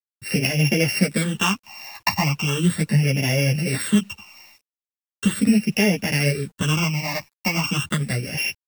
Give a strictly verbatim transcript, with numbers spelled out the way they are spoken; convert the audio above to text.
finales de los setenta para que ellos se consideraran el hit. ¿Qué significaba para él poder dominar todas las pantallas?